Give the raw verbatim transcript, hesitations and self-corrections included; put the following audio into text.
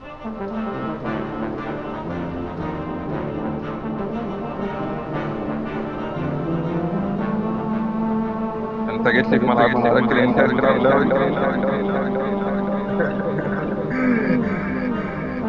انت جيت لي في ملعب مبارك الانتر.